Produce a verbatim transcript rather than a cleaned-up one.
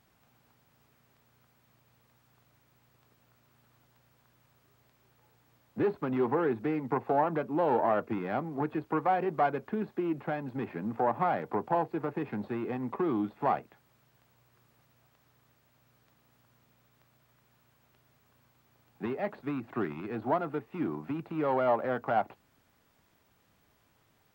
This maneuver is being performed at low R P M, which is provided by the two-speed transmission for high propulsive efficiency in cruise flight. The X V three is one of the few V T O L aircraft